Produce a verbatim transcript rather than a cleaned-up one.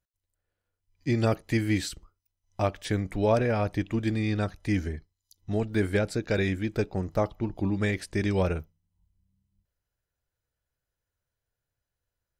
Inactivism. Accentuarea atitudinii inactive. Mod de viață care evită contactul cu lumea exterioară.